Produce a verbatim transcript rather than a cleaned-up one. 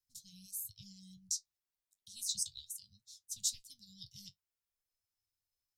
place, and he's just awesome. So check him out at